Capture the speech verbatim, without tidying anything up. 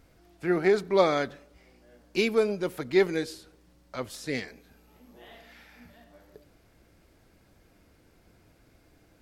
through his blood, even the forgiveness of sin.